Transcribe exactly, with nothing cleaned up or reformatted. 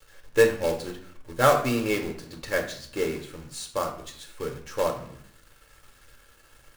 then halted, without being able to detach his gaze from the spot which his foot had trodden on.